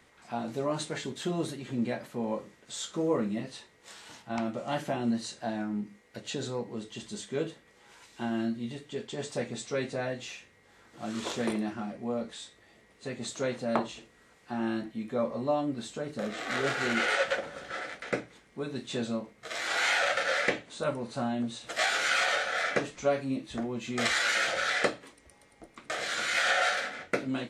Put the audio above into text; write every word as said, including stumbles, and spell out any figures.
Uh, there are special tools that you can get for scoring it, uh, but I found that um, a chisel was just as good. And you just, just, just take a straight edge. I'll just show you now how it works. Take a straight edge and you go along the straight edge with the, with the chisel several times, just dragging it towards you to make